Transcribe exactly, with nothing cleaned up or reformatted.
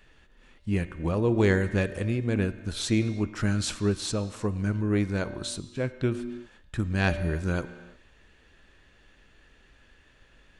Yet well aware that any minute the scene would transfer itself from memory that was subjective to matter that